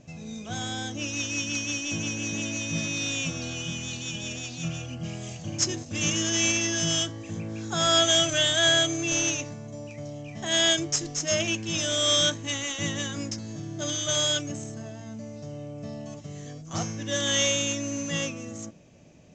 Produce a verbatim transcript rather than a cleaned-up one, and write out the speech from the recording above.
To feel you all around me, and to take your hand along the sand of the